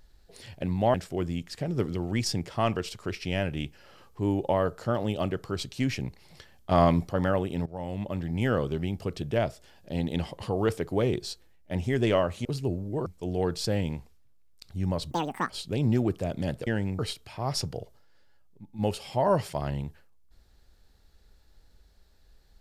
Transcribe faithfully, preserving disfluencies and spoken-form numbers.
And Mark for the kind of the, the recent converts to Christianity who are currently under persecution, um, primarily in Rome under Nero. They're being put to death and in horrific ways. And here they are. He was the word, the Lord saying, you must bear your cross. They knew what that meant. Hearing first possible, most horrifying